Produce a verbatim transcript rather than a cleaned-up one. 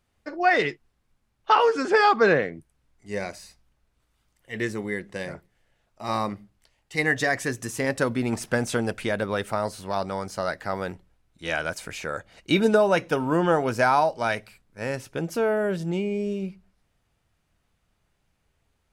Like, wait, how is this happening? Yes. It is a weird thing. Yeah. Um, Tanner Jack says DeSanto beating Spencer in the P I A A finals was wild. No one saw that coming. Yeah, that's for sure. Even though, like, the rumor was out, like, eh, Spencer's knee.